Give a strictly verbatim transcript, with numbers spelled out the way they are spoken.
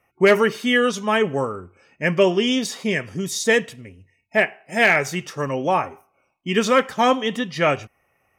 Whoever hears my word and believes him who sent me ha- has eternal life. He does not come into judgment,